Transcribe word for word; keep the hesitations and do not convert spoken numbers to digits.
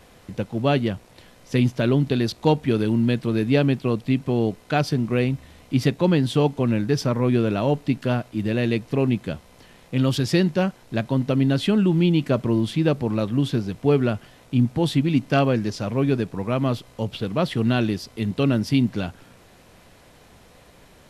y Tacubaya. Se instaló un telescopio de un metro de diámetro tipo Cassegrain y se comenzó con el desarrollo de la óptica y de la electrónica. En los sesenta, la contaminación lumínica producida por las luces de Puebla imposibilitaba el desarrollo de programas observacionales en Tonancintla.